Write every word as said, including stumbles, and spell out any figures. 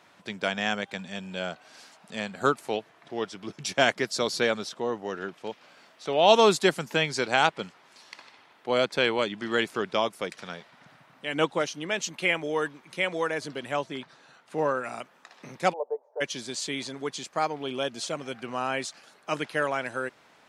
something dynamic and and uh, and hurtful towards the Blue Jackets. I'll say on the scoreboard, hurtful. So all those different things that happen. Boy, I'll tell you what, you'd be ready for a dogfight tonight. Yeah, no question. You mentioned Cam Ward. Cam Ward hasn't been healthy for uh, a couple of big stretches this season, which has probably led to some of the demise of the Carolina Hurricanes.